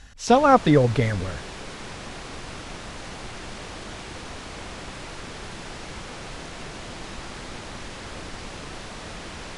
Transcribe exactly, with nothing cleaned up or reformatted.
Sell out the old gambler.